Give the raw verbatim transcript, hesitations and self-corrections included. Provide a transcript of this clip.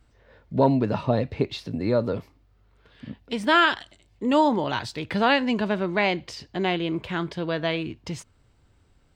one with a higher pitch than the other. Is that normal, actually? Because I don't think I've ever read an alien encounter where they just...